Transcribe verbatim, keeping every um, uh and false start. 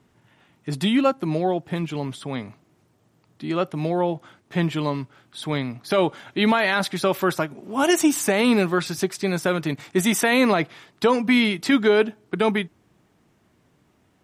is, do you let the moral pendulum swing? Do you let the moral pendulum swing? So you might ask yourself first, like, what is he saying in verses sixteen and seventeen? Is he saying, like, don't be too good, but don't be